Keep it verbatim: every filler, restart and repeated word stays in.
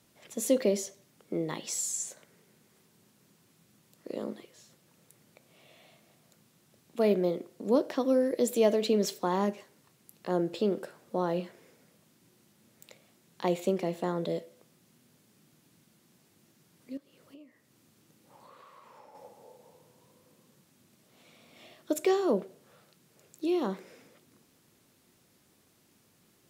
It's a suitcase. Nice. Real nice. Wait a minute. What color is the other team's flag? Um, pink. Why? I think I found it. Really? Where? Let's go. Yeah.